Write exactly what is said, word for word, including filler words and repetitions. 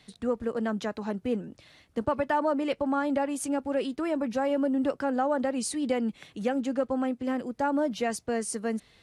dua puluh enam jatuhan pin. Tempat pertama milik pemain dari Singapura itu yang berjaya menundukkan lawan dari Sweden yang juga pemain pilihan utama Jasper Svensson.